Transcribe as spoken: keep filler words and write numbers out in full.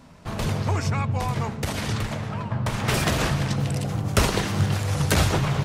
Push up on them!